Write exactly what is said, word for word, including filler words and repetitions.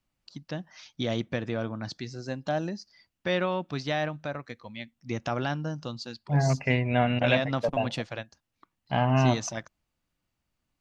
quita y ahí perdió algunas piezas dentales, pero pues ya era un perro que comía dieta blanda, entonces Ah, pues ok, no, en no le realidad no afectó fue mucho tanto. diferente. Sí, Ah, exacto.